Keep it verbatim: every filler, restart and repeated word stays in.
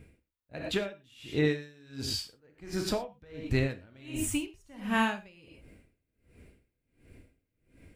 that judge is, because it's all baked in. I mean, he seems to have a